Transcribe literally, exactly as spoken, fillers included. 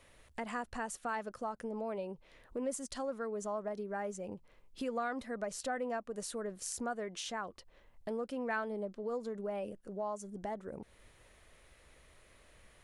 At half past five o'clock in the morning, when Missus Tulliver was already rising, he alarmed her by starting up with a sort of smothered shout, and looking round in a bewildered way at the walls of the bedroom.